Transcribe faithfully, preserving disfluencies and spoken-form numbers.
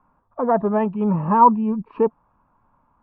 I got to thinking, how do you chip